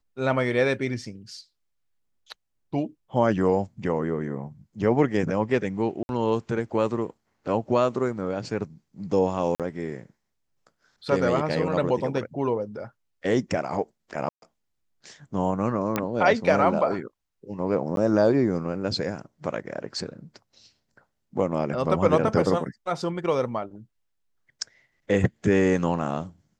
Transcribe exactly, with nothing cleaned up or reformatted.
la mayoría de piercings? ¿Tú? Joder, yo, yo, yo, yo. Yo porque tengo que, tengo uno, dos, tres, cuatro. Tengo cuatro y me voy a hacer dos ahora que, O sea, que te vas me a hacer caiga un una plática botón por del ahí. culo, ¿verdad? Ey, carajo, carajo. No, no, no, no. Me voy a Ay, hacer uno del caramba. labio. Uno, que- uno del labio y uno en la ceja para quedar excelente. Bueno, dale, ¿No te, vamos a no te tirarte otro pensó por en ahí. hacer un microdermal? Este, no, nada.